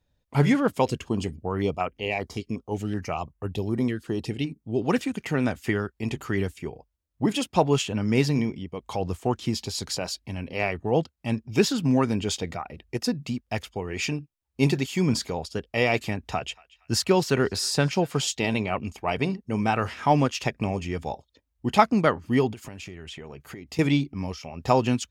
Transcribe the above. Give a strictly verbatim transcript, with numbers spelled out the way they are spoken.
Have you ever felt a twinge of worry about A I taking over your job or diluting your creativity? Well, what if you could turn that fear into creative fuel? We've just published an amazing new ebook called The Four Keys to Success in an A I World, and this is more than just a guide. It's a deep exploration into the human skills that A I can't touch, the skills that are essential for standing out and thriving, no matter how much technology evolves. We're talking about real differentiators here, like creativity, emotional intelligence,